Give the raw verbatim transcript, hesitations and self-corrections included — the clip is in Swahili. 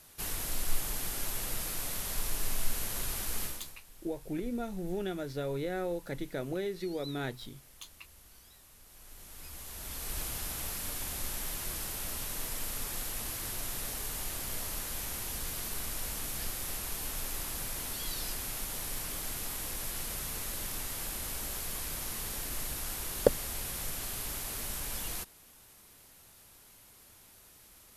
Wakulima huvuna mazao yao katika mwezi wa Machi.